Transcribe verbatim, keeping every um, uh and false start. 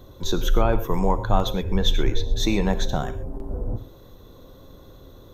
Subscribe for more cosmic mysteries. See you next time.